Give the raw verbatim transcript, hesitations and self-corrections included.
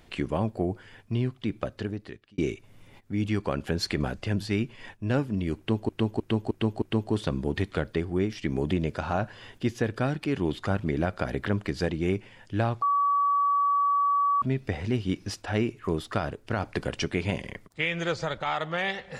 युवाओं को नियुक्ति पत्र वितरित किए। वीडियो कॉन्फ्रेंस के माध्यम से नव नियुक्तों को तो कुत्तों कुत्तों कुत्तों को संबोधित करते हुए श्री मोदी ने कहा कि सरकार के रोजगार मेला कार्यक्रम के जरिए लाखों में पहले ही स्थायी रोजगार प्राप्त कर चुके हैं। केंद्र सरकार में